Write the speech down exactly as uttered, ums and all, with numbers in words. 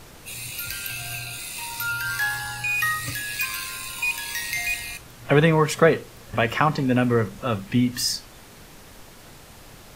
Everything works great. By counting the number of, of beeps